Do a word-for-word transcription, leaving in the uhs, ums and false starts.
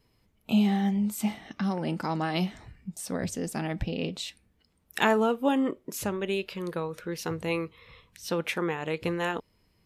And I'll link all my sources on our page. I love when somebody can go through something so traumatic in that